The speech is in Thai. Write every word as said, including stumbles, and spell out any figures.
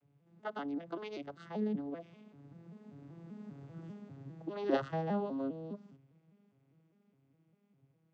แต่ตอนนี้มันก็ไม่เหลือกับใครเลยนะเว้ยกูไม่เหลือใครแล้วอะมึง